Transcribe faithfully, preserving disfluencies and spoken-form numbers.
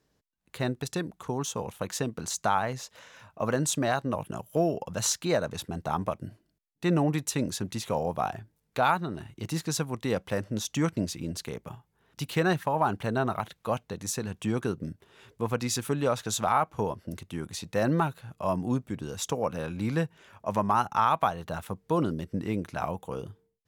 Kan en bestemt kålsort for eksempel steges, og hvordan smager den, når den er rå, og hvad sker der, hvis man damper den? Det er nogle af de ting, som de skal overveje. Gartnerne, ja, de skal så vurdere plantens dyrkningsegenskaber. De kender i forvejen planterne ret godt, da de selv har dyrket dem, hvorfor de selvfølgelig også skal svare på, om den kan dyrkes i Danmark, og om udbyttet er stort eller lille, og hvor meget arbejde der er forbundet med den enkelte afgrøde.